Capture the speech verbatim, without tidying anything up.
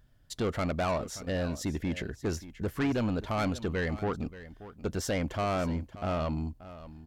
still trying to balance trying to and balance see the future, because the freedom and the time is still very important, but at the same time, um,